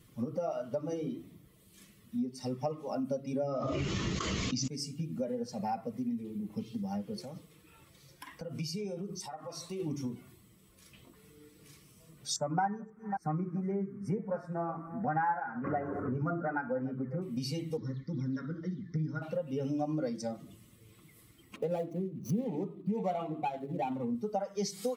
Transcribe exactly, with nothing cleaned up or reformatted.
हुन त एकदमै यो छलफलको अन्ततिर स्पेसिफिक गरेर सभापतिले ल्याउनु खोज्नु भएको छ, तर विषयहरू छरपष्टै उठ्यो। सम्मानित समितिले जे प्रश्न बनाएर हामीलाई निमन्त्रणा गरिएको थियो विषय त त्योभन्दा पनि अलिक बृहत र व्यङ्गम रहेछ। यसलाई चाहिँ जे हो त्यो गराउनु पाएदेखि राम्रो हुन्थ्यो, तर यस्तो